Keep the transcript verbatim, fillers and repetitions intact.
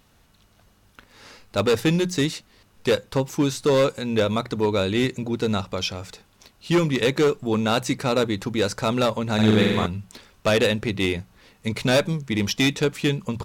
Dabei findet sich der Top-Food-Store in der Magdeburger Allee in guter Nachbarschaft. Hier um die Ecke wohnen Nazi-Kader wie Tobias Kammler und Hanjo Wegmann, beide N P D. In Kneipen wie dem Stehtöpfchen und